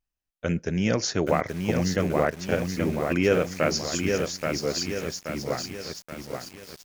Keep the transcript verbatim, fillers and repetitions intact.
Entenia el seu art com un llenguatge i omplia de frases suggestives i festives.